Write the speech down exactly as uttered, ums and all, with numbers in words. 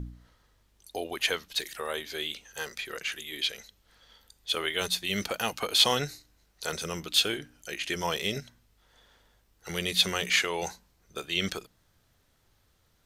or whichever particular A V amp you're actually using. So we go into the input output assign, down to number two, H D M I in, and we need to make sure that the input